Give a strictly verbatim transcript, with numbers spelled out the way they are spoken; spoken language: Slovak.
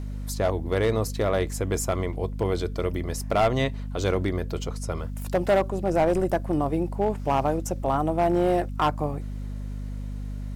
vzťahu k verejnosti, ale aj k sebe samým odpoveď, že to robíme správne a že robíme to, čo chceme. V tomto roku sme zaviedli takú novinku, plávajúce plánovanie. Ako